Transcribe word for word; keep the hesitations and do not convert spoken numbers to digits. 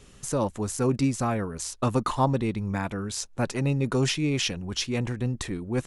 himself was so desirous of accommodating matters that in a negotiation which he entered into with